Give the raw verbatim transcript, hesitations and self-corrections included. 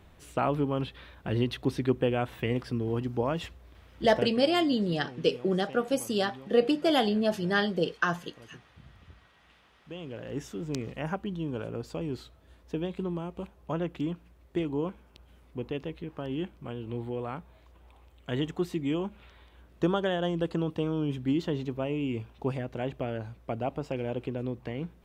Salve, humanos. A gente conseguiu pegar a Fênix no World Boss. La primera línea de Una Profecía repite la línea final de África. Bem, galera, é issozinho. É rapidinho, galera. É só isso. Você vem aqui no mapa, olha aqui, pegou. Botei até aqui pra ir, mas não vou lá. A gente conseguiu. Tem uma galera ainda que não tem uns bichos. A gente vai correr atrás pra, pra dar pra essa galera que ainda não tem.